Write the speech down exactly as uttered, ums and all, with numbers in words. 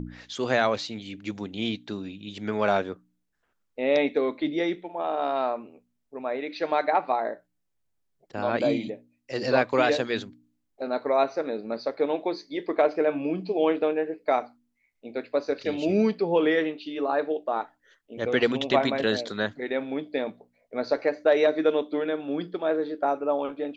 surreal, assim, de, de bonito e de memorável? É, então, eu queria ir para uma, pra uma ilha que chama Agavar, o Tá, nome da e ilha. é, é Só na que Croácia mesmo. é na Croácia mesmo, mas só que eu não consegui por causa que ela é muito longe de onde a gente ficar. Então, tipo assim, ia ser Entendi. muito rolê a gente ir lá e voltar. É Então, a perder gente muito não tempo vai em mais trânsito, nessa. né? Perder muito tempo. Mas só que essa daí, a vida noturna é muito mais agitada da onde a gente